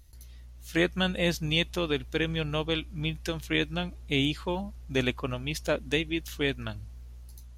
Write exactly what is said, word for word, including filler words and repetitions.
Friedman es nieto del premio Nobel Milton Friedman e hijo del economista David Friedman.